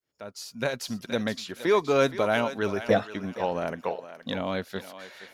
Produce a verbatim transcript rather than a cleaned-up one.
That's that's that makes you feel good, but I don't really think you can call that a goal. You know, if if